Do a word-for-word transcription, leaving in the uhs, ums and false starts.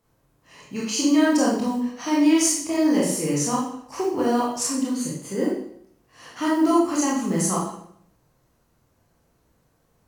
육십 년 전통 한일 스테인레스에서 쿡웨어 삼 종 세트, 한독 화장품에서